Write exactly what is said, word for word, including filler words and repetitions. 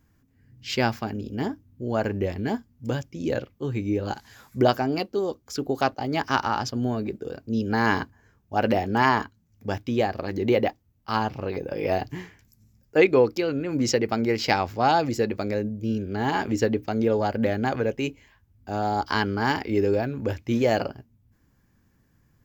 Syafanina, Wardana, Bahtiar. Oh gila. Belakangnya tuh suku katanya A A semua gitu. Nina, Wardana, Bahtiar. Jadi ada R gitu ya. Tapi gokil, ini bisa dipanggil Syafa, bisa dipanggil Nina, bisa dipanggil Wardana, berarti uh, Ana gitu kan, Bahtiar.